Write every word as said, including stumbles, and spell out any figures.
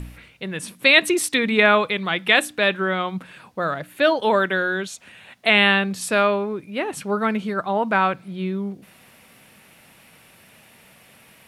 in this fancy studio in my guest bedroom where I fill orders. And so, yes, we're going to hear all about you